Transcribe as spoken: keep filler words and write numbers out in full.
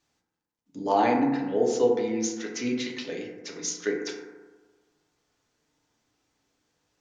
Line can also be used strategically to restrict